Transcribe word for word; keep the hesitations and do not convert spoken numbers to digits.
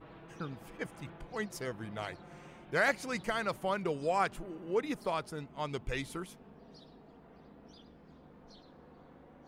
fifty points every night. They're actually kind of fun to watch. What are your thoughts on, on the Pacers?